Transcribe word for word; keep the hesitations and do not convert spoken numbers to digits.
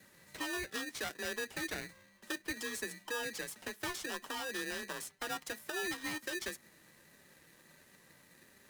Power Inkjet Mobile Printer. It produces gorgeous, professional quality labels at up to four and a half inches.